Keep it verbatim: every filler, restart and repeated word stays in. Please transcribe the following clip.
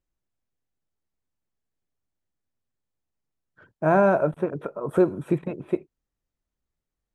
آه في في في في, في